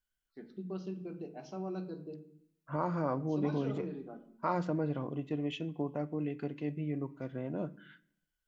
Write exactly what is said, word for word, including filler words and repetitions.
Fifty percent कर दे, ऐसा वाला कर दे। हाँ हाँ, वो समझ देखो रहे हो रिज... मेरी बात? हाँ समझ रहा हूँ, रिजर्वेशन कोटा को लेकर के भी ये लोग कर रहे हैं ना।